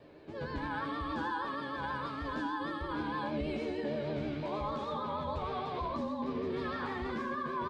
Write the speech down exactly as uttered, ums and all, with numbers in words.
love you all night.